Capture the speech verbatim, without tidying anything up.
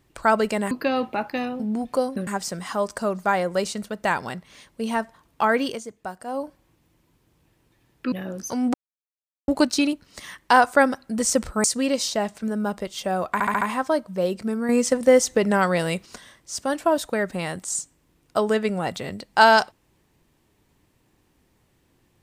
probably gonna Buko, Bucko. Buko have some health code violations with that one. We have Artie. Is it Bucko? Who knows? Um, Bucco uh, from the Supreme Swedish Chef from the Muppet Show. I, I have like vague memories of this, but not really. SpongeBob SquarePants, a living legend. Uh,